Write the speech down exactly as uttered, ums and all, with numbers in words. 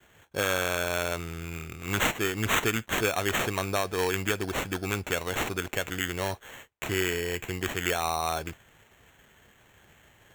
eh, mister, mister X avesse mandato, inviato questi documenti al resto del Carlino, che, che invece li ha